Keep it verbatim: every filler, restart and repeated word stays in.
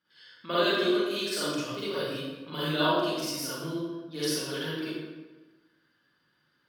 मगर केवल एक समझौते पर ही महिलाओं के किसी समूह या संगठन के